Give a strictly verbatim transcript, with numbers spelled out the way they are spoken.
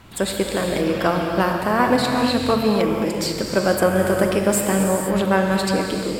z oświetlanego lata. Myślę, że powinien być doprowadzony do takiego stanu używalności, jaki był